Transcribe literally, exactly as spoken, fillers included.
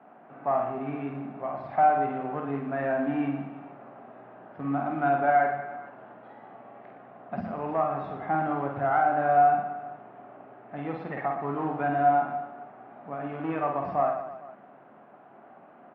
الطاهرين وأصحابه الغر الميامين، ثم أما بعد، أسأل الله سبحانه وتعالى أن يصلح قلوبنا وأن ينير بصائرنا.